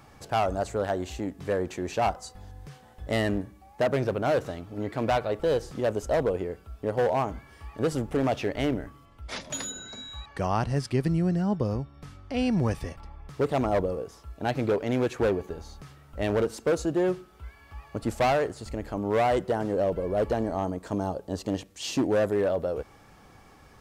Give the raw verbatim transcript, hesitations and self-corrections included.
Power, and that's really how you shoot very true shots. And that brings up another thing. When you come back like this, you have this elbow here, your whole arm. And this is pretty much your aimer. God has given you an elbow. Aim with it. Look how my elbow is. And I can go any which way with this. And what it's supposed to do, once you fire it, it's just going to come right down your elbow, right down your arm and come out. And it's going to shoot wherever your elbow is.